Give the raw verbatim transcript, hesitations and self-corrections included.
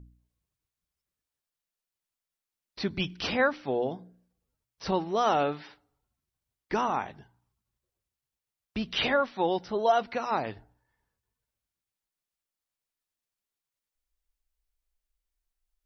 to be careful to love God. Be careful to love God.